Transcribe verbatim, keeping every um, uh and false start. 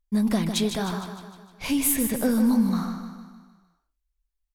能感知到黑色的噩梦吗？